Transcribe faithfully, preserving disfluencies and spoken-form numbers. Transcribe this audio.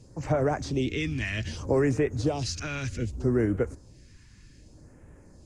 of her actually in there, or is it just Earth of Peru? But